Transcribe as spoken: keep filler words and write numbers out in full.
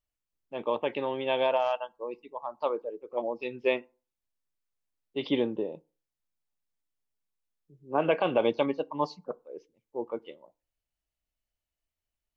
なんかお酒飲みながら、なんか美味しいご飯食べたりとかも全然できるんで、なんだかんだめちゃめちゃ楽しかったですね、福岡県は。